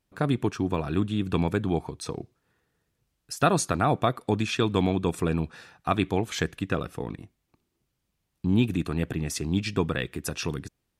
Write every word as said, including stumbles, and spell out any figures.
vypočúvala ľudí v domove dôchodcov. Starosta naopak odišiel domov do Flenu a vypol všetky telefóny. Nikdy to neprinesie nič dobré, keď sa človek